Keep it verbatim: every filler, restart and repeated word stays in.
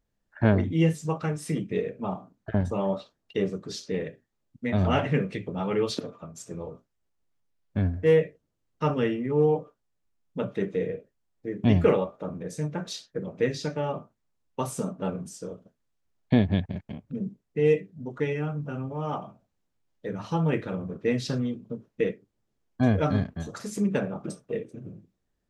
はい。イエスばかりすぎて、まあ、はい。そのまま継続して、ね、うん。離れるの結構名残惜しかったんですけど、うん。で、ハノイを、まあ、出て、で、陸路うん。だったんで、選択肢っていうのは電車かバスなんてあるんですよ。うん。うん。うん。うん。で、僕選んだのは、えーハノイからの電車に乗って、うん。あの、うん。うん。国鉄みたいなのがあって、